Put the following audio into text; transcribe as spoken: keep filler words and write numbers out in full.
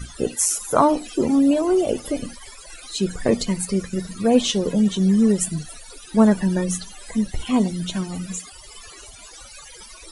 It's so humiliating, she protested with racial ingenuousness, one of her most compelling charms.